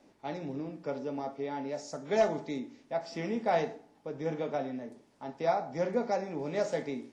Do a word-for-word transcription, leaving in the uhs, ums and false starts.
आणि म्हणून कर्जमाफी आणि या सगळ्या गोष्टी या क्षणिक आहेत पण दीर्घकालीन आहेत आणि त्या दीर्घकालीन होण्यासाठी